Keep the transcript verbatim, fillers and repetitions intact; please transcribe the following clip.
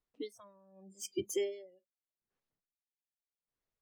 puisse en discuter.